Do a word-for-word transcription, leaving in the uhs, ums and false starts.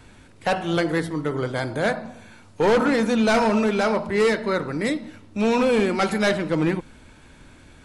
கேட்டல் கிரேஸ் பண்றதுக்குள்ள லேண்ட ஒரு இது இல்லாம ஒன்னும் இல்லாம அப்படியே அக்வயர் பண்ணி மூணு மல்டிநேஷனல் கம்பெனி